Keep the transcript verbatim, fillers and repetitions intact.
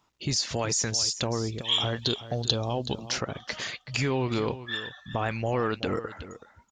His voice and story are on the album track "Gyo Gyo" by Moroder.